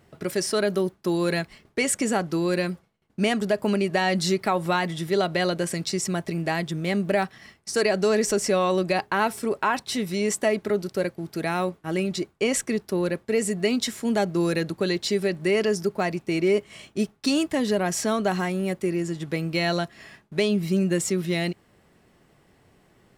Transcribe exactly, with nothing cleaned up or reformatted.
Professora doutora, pesquisadora, membro da comunidade Calvário de Vila Bela da Santíssima Trindade, membra, historiadora e socióloga, afroativista e produtora cultural, além de escritora, presidente e fundadora do coletivo Herdeiras do Quariterê e quinta geração da Rainha Teresa de Benguela. Bem-vinda, Silviane.